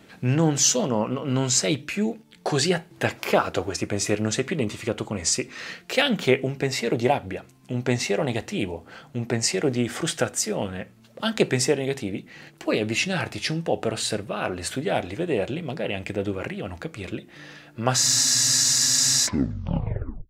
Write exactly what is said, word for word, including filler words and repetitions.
non sono, no, non sei più così attaccato a questi pensieri, non sei più identificato con essi, che anche un pensiero di rabbia, un pensiero negativo, un pensiero di frustrazione, anche pensieri negativi, puoi avvicinartici un po' per osservarli, studiarli, vederli, magari anche da dove arrivano, capirli, ma